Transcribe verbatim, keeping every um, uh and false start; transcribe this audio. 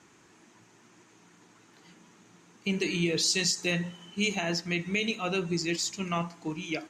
In the years since then he has made many other visits to North Korea.